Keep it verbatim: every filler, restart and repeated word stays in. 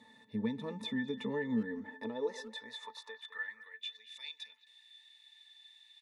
He went on through the drawing room, and I listened to his footsteps growing gradually fainter.